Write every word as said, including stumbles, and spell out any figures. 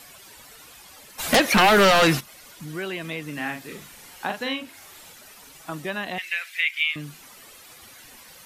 It's hard with all these really amazing actors. I think I'm gonna end up picking